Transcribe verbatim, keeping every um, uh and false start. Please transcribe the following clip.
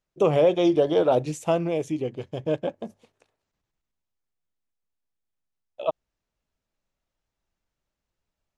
तो है कई जगह, राजस्थान में ऐसी जगह है।